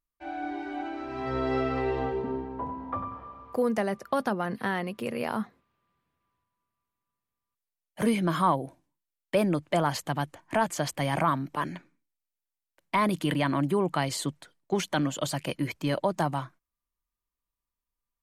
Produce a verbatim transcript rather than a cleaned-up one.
Kuuntelet Otavan äänikirjaa. Ryhmä Hau. Pennut pelastavat ratsastaja Rampan. Äänikirjan on julkaissut kustannusosakeyhtiö Otava